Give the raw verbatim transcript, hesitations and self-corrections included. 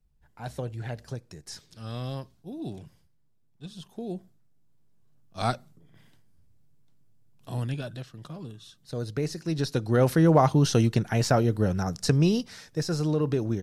I thought you had clicked it. Uh, ooh, this is cool. All right. Oh, and they got different colors. So it's basically just a grill for your Wahoo so you can ice out your grill. Now, to me, this is a little bit weird.